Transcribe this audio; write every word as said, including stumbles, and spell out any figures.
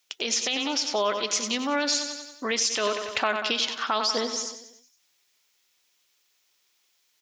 is famous for its numerous restored Turkish houses.